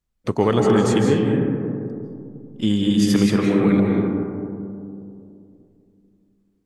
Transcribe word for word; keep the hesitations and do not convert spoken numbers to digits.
Tocó verlas en el cine y se me hicieron muy buenas.